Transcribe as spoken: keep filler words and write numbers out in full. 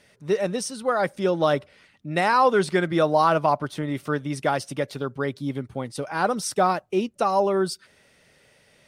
th- and this is where I feel like now there's going to be a lot of opportunity for these guys to get to their break-even point. So Adam Scott, eight dollars.